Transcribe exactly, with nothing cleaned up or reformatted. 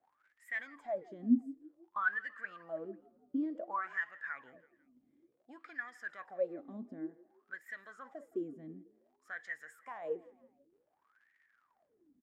Set intentions, honor the green moon, and or have a party. You can also decorate your altar with symbols of the season, such as a scythe,